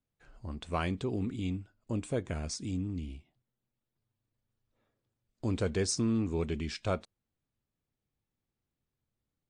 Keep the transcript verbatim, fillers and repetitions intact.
und weinte um ihn und vergaß ihn nie. Unterdessen wurde die Stadt